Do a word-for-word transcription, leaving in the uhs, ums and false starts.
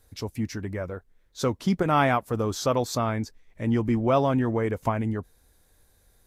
potential future together. So keep an eye out for those subtle signs, and you'll be well on your way to finding your